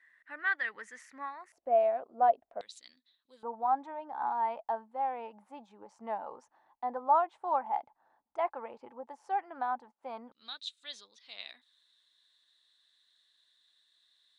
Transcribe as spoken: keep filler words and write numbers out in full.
Her mother was a small, spare, light person, with a wandering eye, a very exiguous nose, and a large forehead, decorated with a certain amount of thin, much frizzled hair.